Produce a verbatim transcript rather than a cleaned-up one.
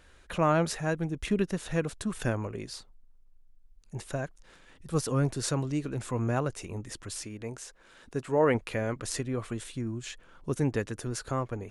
Climbs had been the putative head of two families. In fact, it was owing to some legal informality in these proceedings that Roaring Camp, a city of refuge, was indebted to his company.